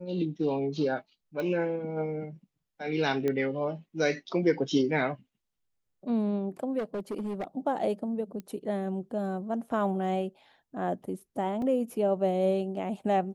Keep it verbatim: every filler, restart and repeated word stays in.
Bình thường chị ạ, vẫn ờ, đang đi làm đều đều thôi. Giờ công việc của chị thế nào? Ừm, công việc của chị thì vẫn vậy, công việc của chị làm ờ, văn phòng này, à, thì sáng đi chiều về, ngày làm